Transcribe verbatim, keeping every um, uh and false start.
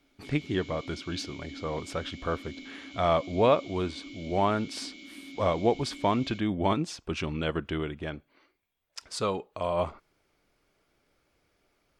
thinking about this recently, so it's actually perfect. Uh, what was once, uh, what was fun to do once, but you'll never do it again? So, uh,